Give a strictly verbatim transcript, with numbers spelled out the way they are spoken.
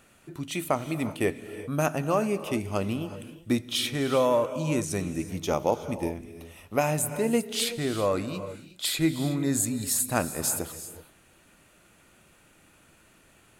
پوچی فهمیدیم که معنای کیهانی به چرایی زندگی جواب میده و از دل چرایی چگونه زیستن استخدام